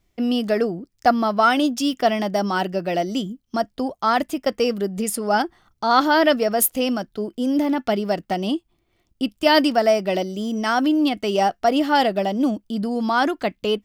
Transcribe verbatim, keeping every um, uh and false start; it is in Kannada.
ಎಂಇಗಳು ತಮ್ಮ ವಾಣಿಜ್ಯೀಕರಣದ ಮಾರ್ಗಗಳಲ್ಲಿ ಮತ್ತು ಆರ್ಥಿಕತೆ ವೃದ್ಧಿಸುವ ಆಹಾರ ವ್ಯವಸ್ಥೆ ಮತ್ತು ಇಂಧನ ಪರಿವರ್ತನೆ, ಇತ್ಯಾದಿ ವಲಯಗಳಲ್ಲಿ ನಾವೀನ್ಯತೆಯ ಪರಿಹಾರಗಳನ್ನು ಇದು ಮಾರುಕಟ್ಟೆ